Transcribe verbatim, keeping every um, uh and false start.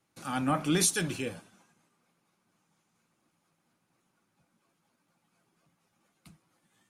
are not listed here.